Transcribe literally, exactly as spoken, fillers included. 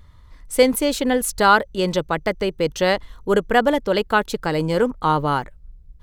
Sensational star என்ற பட்டத்தைப் பெற்ற ஒரு பிரபல தொலைக்காட்சிக் கலைஞரும் ஆவார்.